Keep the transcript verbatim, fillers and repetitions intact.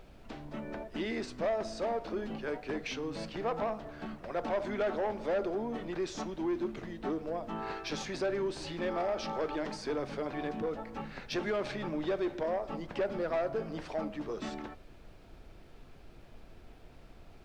Il se passe un truc, il y a quelque chose qui va pas. On n'a pas vu la grande vadrouille, ni les Soudoués depuis deux mois. Je suis allé au cinéma, je crois bien que c'est la fin d'une époque. J'ai vu un film où il n'y avait pas ni Cadmerade, ni Franck Dubosc.